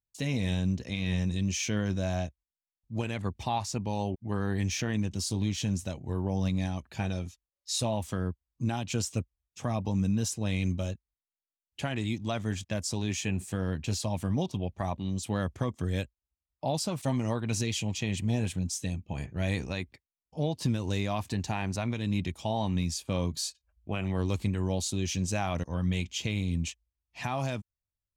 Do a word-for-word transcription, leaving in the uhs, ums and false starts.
stand and ensure that whenever possible, we're ensuring that the solutions that we're rolling out kind of solve for not just the problem in this lane, but trying to leverage that solution for to solve for multiple problems where appropriate. Also from an organizational change management standpoint, right? Like ultimately, oftentimes I'm going to need to call on these folks when we're looking to roll solutions out or make change. How have